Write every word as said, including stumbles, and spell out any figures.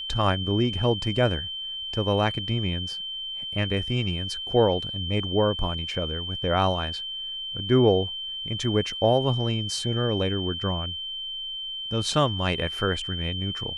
time the league held together, till the Lacedaemonians and Athenians quarreled and made war upon each other with their allies, a duel into which all the Hellenes sooner or later were drawn, though some might at first remain neutral.